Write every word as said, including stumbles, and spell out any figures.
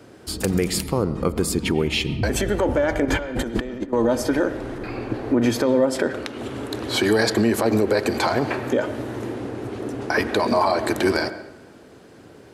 and makes fun of the situation. If you could go back in time to the day that you arrested her, would you still arrest her? So you're asking me if I can go back in time? Yeah. I don't know how I could do that.